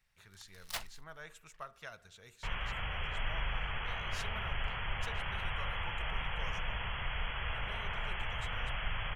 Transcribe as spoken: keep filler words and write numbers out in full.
η Χρυσή Αυγή. Σήμερα έχεις τους Σπαρτιάτες, έχεις ένα σχηματισμό. Ε, σήμερα, ξέρεις, μέχρι τώρα ακούω και πολύ κόσμο που λέει ότι δεν κοίταξε να δεις.